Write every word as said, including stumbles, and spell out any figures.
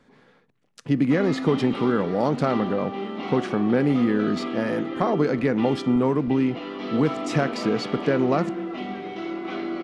He began his coaching career a long time ago, coached for many years, and probably, again, most notably with Texas, but then left